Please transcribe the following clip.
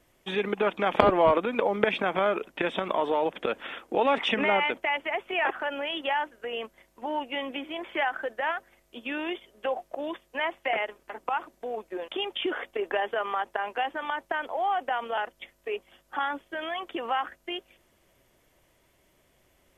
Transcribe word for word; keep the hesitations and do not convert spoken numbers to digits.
yüz iyirmi dörd nəfər vardı, indi on beş nəfər deyəsən azalıbdır. Onlar kimlərdir? Müəssəsə siyahını yazdım. Bugün bizim siyahıda yüz doqquz nəfər var. Bax bugün. Kim çıxdı qazamatdan? Qazamatdan o adamlar çıxdı. Hansının ki vaxtı